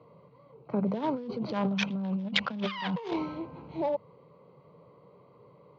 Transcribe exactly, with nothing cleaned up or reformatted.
Когда выйдет замуж моя внучка Лера?